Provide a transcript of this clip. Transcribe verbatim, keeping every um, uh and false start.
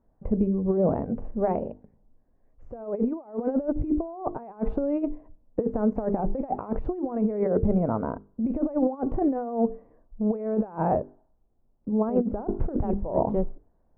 to be ruined. Right. So if you are one of those people, I actually, this sounds sarcastic, I actually want to hear your opinion on that, because I want to know where that lines up for people. That's just